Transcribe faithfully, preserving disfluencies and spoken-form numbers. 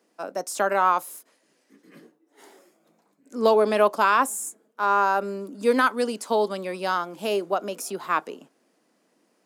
uh, that started off lower middle class, um, you're not really told when you're young, hey, what makes you happy?